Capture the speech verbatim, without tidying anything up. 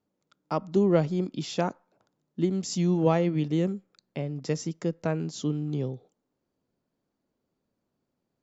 Abdul Rahim Ishak Lim Siew Wai William and Jessica Tan Soon Neo